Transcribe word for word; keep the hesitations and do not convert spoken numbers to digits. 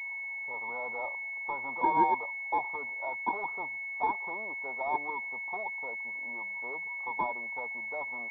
So we had uh, President Hollande offered a course of backing. He says, I will support Turkey's E U bid, providing Turkey doesn't